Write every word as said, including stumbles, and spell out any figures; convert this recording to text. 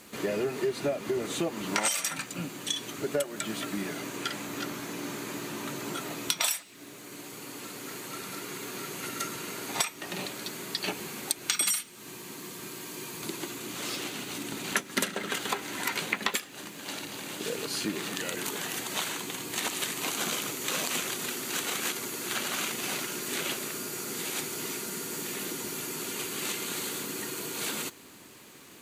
Yeah, it's not doing, something's wrong. But that would just be a... Yeah, let's see what we got here.